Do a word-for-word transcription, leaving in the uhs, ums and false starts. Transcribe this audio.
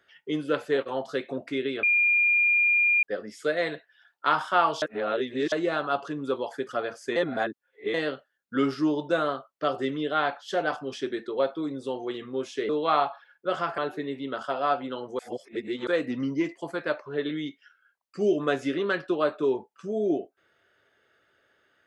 Il nous a fait rentrer, conquérir la terre d'Israël. Après nous avoir fait traverser le Jourdain par des miracles, Shalach Moshe Betorato, il nous a envoyé Moshe Torah, il a envoyé des milliers de prophètes après lui pour Mazirim al Torato, pour